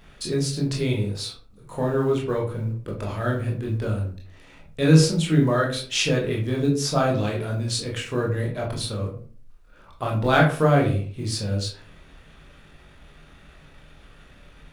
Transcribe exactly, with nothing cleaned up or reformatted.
It's instantaneous. The corner was broken, but the harm had been done. Innocent's remarks shed a vivid sidelight on this extraordinary episode. On Black Friday, he says,